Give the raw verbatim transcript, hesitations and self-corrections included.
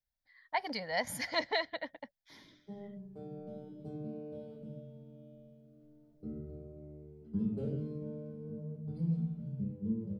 I can do this.